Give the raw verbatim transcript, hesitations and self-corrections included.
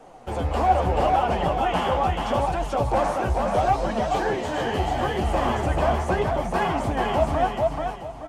Justice,